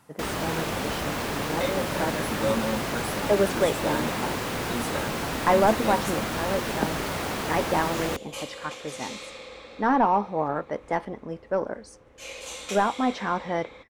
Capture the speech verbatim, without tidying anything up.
with experimentation and it was great fun. I loved watching The Twilight Zone, Night Gallery, and Hitchcock Presents. Not all horror, but definitely thrillers. Throughout my childhood,